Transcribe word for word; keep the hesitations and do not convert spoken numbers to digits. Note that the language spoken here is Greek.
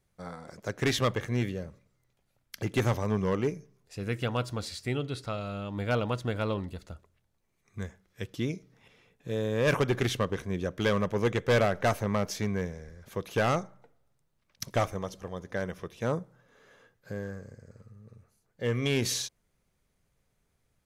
τα κρίσιμα παιχνίδια, εκεί θα φανούν όλοι. Σε τέτοια μάτς μας συστήνονται, στα μεγάλα μάτς μεγαλώνουν και αυτά. Ναι, εκεί ε, έρχονται κρίσιμα παιχνίδια πλέον. Από εδώ και πέρα κάθε μάτς είναι φωτιά. Κάθε μάτς πραγματικά είναι φωτιά. Ε, εμείς